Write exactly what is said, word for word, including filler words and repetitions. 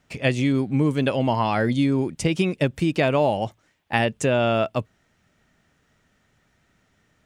as you move into Omaha? Are you taking a peek at all at uh, a